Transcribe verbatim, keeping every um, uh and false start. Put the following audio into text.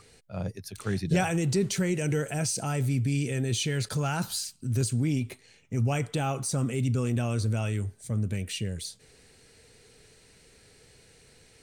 Uh, it's a crazy day. Yeah, and it did trade under S I V B, and its shares collapsed this week. It wiped out some eighty billion dollars of value from the bank shares.